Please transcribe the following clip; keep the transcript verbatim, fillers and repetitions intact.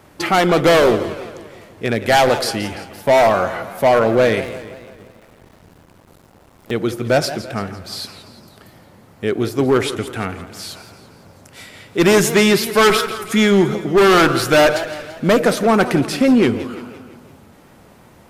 Time ago, in a galaxy far, far away, it was the best of times. It was the worst of times. It is these first few words that make us want to continue.